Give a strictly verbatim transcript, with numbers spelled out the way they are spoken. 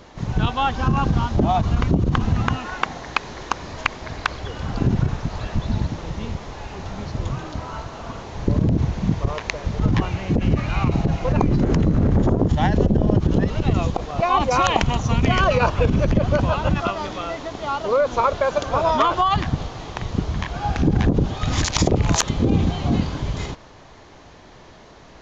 शाबाश शाबाश शाबाश साठ पैंसठ बॉल